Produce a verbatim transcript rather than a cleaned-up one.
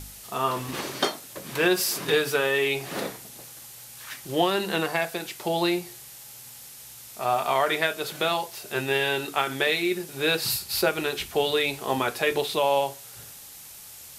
Um, this is a one and a half inch pulley. Uh, I already had this belt, and then I made this seven inch pulley on my table saw